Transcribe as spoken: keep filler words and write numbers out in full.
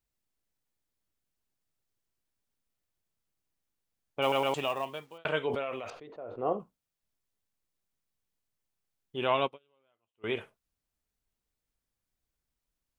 Pero bueno, si lo rompen puedes recuperar las fichas, ¿no? Y luego lo puedes volver a construir.